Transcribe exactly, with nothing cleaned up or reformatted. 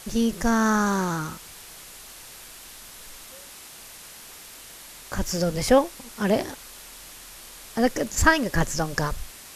ギガカツ丼でしょあれあれさんいがカツ丼か。